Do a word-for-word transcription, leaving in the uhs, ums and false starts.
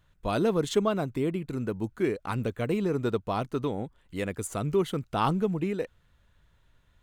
பல வருஷமா நான் தேடிட்டு இருந்த புக்கு அந்த கடையில இருந்தத பார்த்ததும் எனக்கு சந்தோஷம் தாங்க முடியல.